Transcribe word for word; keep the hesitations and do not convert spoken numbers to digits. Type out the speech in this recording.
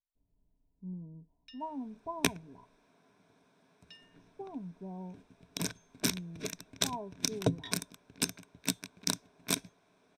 你忘带了。上周你告诉老师